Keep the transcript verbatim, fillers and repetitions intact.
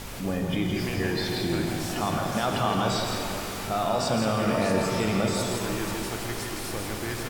when Jesus appears to Thomas. Now Thomas, uh, also known as Didymus,